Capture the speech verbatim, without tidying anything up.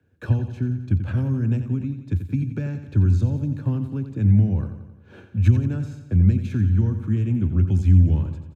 culture to power and equity to feedback to resolving conflict and more. Join us and make sure you're creating the ripples you want.